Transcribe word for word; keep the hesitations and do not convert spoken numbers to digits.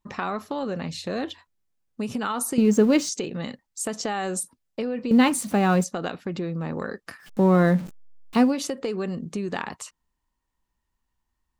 powerful than I should. We can also use a wish statement, such as, it would be nice if I always felt up for doing my work, or I wish that they wouldn't do that.